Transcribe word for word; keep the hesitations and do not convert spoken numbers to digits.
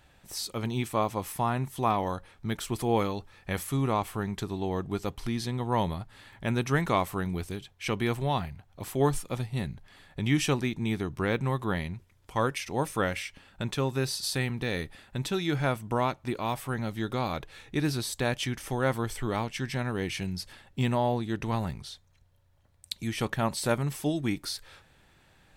of an ephah of fine flour mixed with oil, a food offering to the Lord with a pleasing aroma, and the drink offering with it shall be of wine, a fourth of a hin. And you shall eat neither bread nor grain, parched or fresh, until this same day, until you have brought the offering of your God. It is a statute forever throughout your generations, in all your dwellings. You shall count seven full weeks